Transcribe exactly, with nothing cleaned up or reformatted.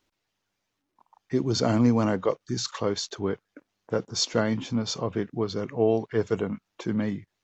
It was only when I got this close to it that the strangeness of it was at all evident to me.